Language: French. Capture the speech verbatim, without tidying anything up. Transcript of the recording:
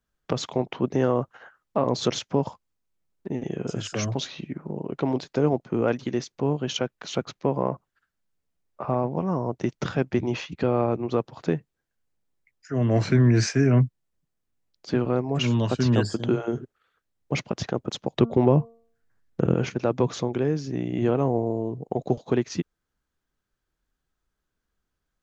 pas se cantonner à, à un seul sport. Et euh, C'est je ça. pense que, comme on dit tout à l'heure, on peut allier les sports et chaque, chaque sport a, a, voilà, a des traits bénéfiques à nous apporter. Plus on en fait, mieux c'est, hein. C'est vrai, moi Plus je on en fait, pratique un mieux peu c'est. de, moi je pratique un peu de sport de combat. Euh, je fais de la boxe anglaise et voilà, en, en cours collectif.